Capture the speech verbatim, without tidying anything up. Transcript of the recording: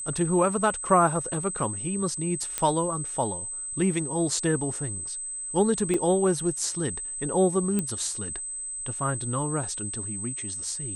And to whoever that cry hath ever come, he must needs follow and follow, leaving all stable things, only to be always with Slid, in all the moods of Slid, to find no rest until he reaches the sea.